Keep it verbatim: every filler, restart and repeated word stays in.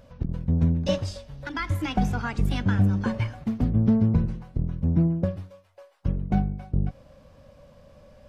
Bitch, I'm about to smack you so hard your tampon's gonna pop out.